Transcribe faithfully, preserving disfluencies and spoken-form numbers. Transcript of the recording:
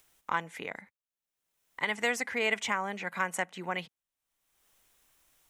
on fear. And if there's a creative challenge or concept you want to